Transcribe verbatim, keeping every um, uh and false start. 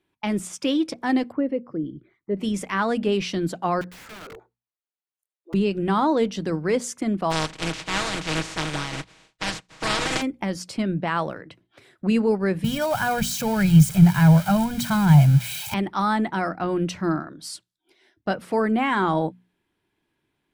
and state unequivocally that these allegations are true. We acknowledge the risks involved in challenging someone as prominent as Tim Ballard. We will reveal our stories in our own time and on our own terms. But for now,